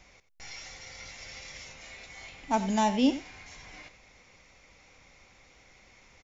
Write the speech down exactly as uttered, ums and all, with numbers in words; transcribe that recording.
обнови